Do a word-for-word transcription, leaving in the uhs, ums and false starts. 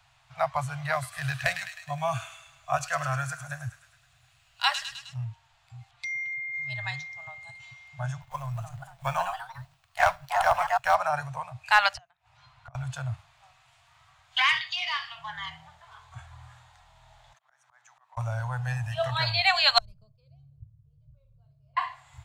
इतना पसंद गया उसके लिए थैंक यू। मामा आज क्या बना रहे हो खाने में? आज मेरा माइजू कौन होता है? माइजू कौन होता है? बनाओ क्या क्या क्या क्या बना रहे हो बताओ ना। कालो चना। कालो चना रात के रात में बनाया है। माइजू का कॉल आया हुआ है मेरी देखता हूं।